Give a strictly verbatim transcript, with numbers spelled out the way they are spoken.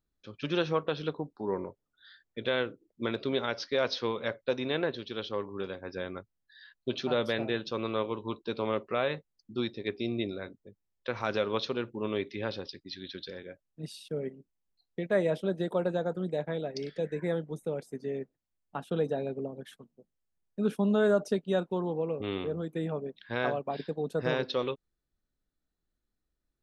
তো চুঁচুড়া শহরটা আসলে খুব পুরনো। এটার মানে তুমি আজকে আছো, একটা দিনে না চুঁচুড়া শহর ঘুরে দেখা যায় না। চুঁচুড়া, আচ্ছা। ব্যান্ডেল, চন্দননগর ঘুরতে তোমার প্রায় দুই থেকে তিন দিন লাগবে। এটা হাজার বছরের পুরনো ইতিহাস আছে কিছু কিছু জায়গায়। নিশ্চয়ই। সেটাই আসলে, যে কয়টা জায়গা তুমি দেখাইলা এটা দেখে আমি বুঝতে পারছি যে আসলে এই জায়গাগুলো অনেক সুন্দর। কিন্তু সন্ধ্যা হয়ে যাচ্ছে, কি আর করবো বলো, হুম। বের হইতেই হবে, হ্যাঁ। আবার বাড়িতে পৌঁছাতে হ্যাঁ হবে। চলো।